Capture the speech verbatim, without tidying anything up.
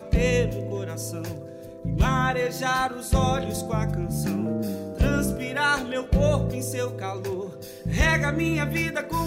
Teve o coração e marejar os olhos com a canção, transpirar meu corpo em seu calor, rega minha vida com